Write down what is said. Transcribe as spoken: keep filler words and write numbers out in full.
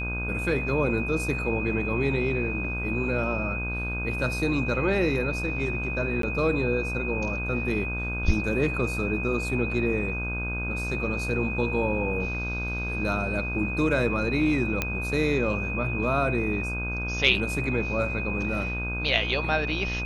Perfecto, bueno, entonces como que me conviene ir en, en una estación intermedia, no sé qué, qué tal el otoño, debe ser como bastante pintoresco, sobre todo si uno quiere, no sé, conocer un poco la, la cultura de Madrid, los museos, demás lugares, eh, Sí, no sé qué me podés recomendar. mira, yo Madrid